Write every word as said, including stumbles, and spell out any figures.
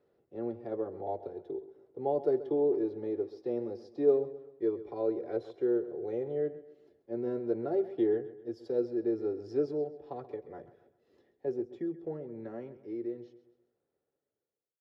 And we have our multi-tool. The multi-tool is made of stainless steel. We have a polyester lanyard. And then the knife here, it says it is a Zizzle pocket knife. It has a two point nine eight inch